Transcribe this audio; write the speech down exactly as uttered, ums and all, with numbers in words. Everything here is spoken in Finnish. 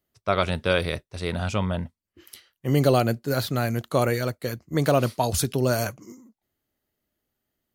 takaisin töihin, että siinähän se on mennyt. Niin minkälainen tässä näin nyt kauden jälkeen, minkälainen paussi tulee